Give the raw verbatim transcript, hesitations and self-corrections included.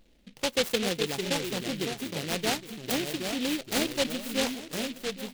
Professionnels de la santé du Canada, intitulé Introduction